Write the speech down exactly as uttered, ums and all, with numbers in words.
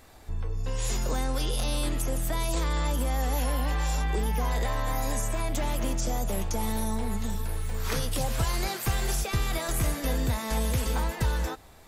When we aim to fly higher, we got lost and dragged each other down. We kept running from the shadows in the night.